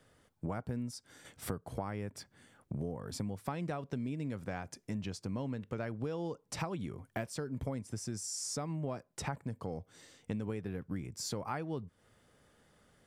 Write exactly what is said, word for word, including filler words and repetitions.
Weapons for quiet wars. And we'll find out the meaning of that in just a moment, but I will tell you at certain points this is somewhat technical in the way that it reads. So I will